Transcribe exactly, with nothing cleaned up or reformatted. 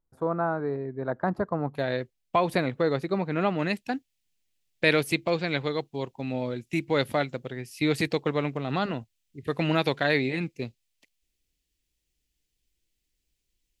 zona de, de la cancha como que eh, pausan el juego, así como que no lo amonestan, pero sí pausan el juego por como el tipo de falta, porque sí o sí tocó el balón con la mano y fue como una tocada evidente.